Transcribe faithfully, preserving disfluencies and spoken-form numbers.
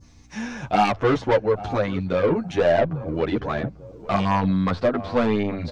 Uh, first, what we're playing, though, Jab, what are you playing? Um, I started playing